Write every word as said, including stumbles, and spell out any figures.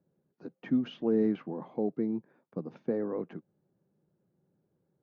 The two slaves were hoping for the Pharaoh to